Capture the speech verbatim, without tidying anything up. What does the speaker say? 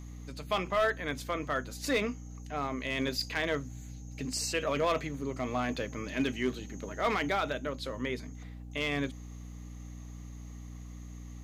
It's a fun part, and it's a fun part to sing, um, and it's kind of considered, like a lot of people who look online type, and the end of usually people are like, oh my god, that note's so amazing. And it's